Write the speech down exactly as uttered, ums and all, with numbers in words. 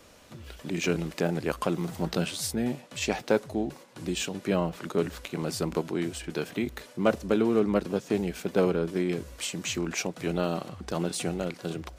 لي جون نتاعنا اللي اقل من ثمنطاش سنه باش يحتكوا دي شامبيون في الجولف كيما زيمبابوي وسود افريك. المرتبه الاولى والمرتبه الثانيه في الدوره هذه باش يمشيو للشامبيونات انترناسيونال تنجم